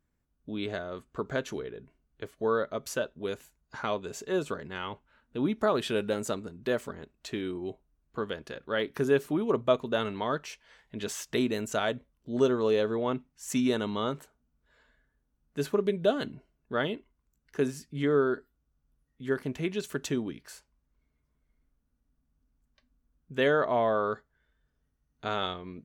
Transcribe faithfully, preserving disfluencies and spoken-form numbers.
we have perpetuated. If we're upset with how this is right now, then we probably should have done something different to prevent it, right? Because if we would have buckled down in March and just stayed inside, literally everyone, see you in a month, this would have been done, right? Because you're you're contagious for two weeks. There are um,